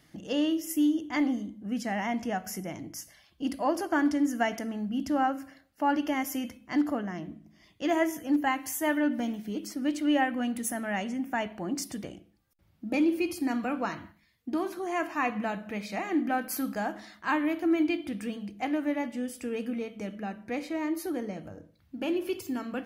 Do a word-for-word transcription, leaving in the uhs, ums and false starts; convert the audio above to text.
A, C and E, which are antioxidants. It also contains vitamin B twelve, folic acid and choline. It has in fact several benefits which we are going to summarize in five points today. Benefit number one. Those who have high blood pressure and blood sugar are recommended to drink aloe vera juice to regulate their blood pressure and sugar level. Benefit number